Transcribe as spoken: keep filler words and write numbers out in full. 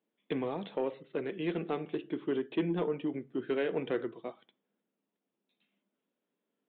Im Rathaus ist eine ehrenamtlich geführte Kinder- und Jugendbücherei untergebracht.